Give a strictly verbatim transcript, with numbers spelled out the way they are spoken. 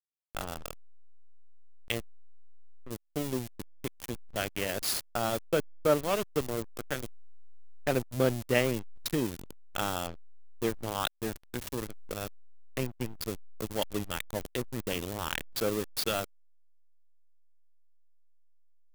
Uh, and pulling pictures, I guess. Uh, but, but a lot of them are kind of, kind of mundane, too. Uh, they're not, they're, they're sort of uh, paintings of, of what we might call everyday life. So it's, uh,